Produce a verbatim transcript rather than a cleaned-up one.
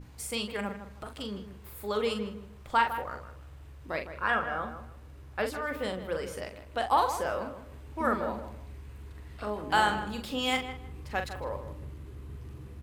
sink. You're on a fucking floating platform. Right. I don't know. I just remember feeling really sick. But also, horrible. Oh, no. Um, you can't touch coral.